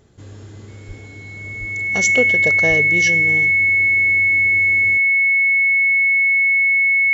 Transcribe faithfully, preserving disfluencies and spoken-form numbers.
а что ты такая обиженная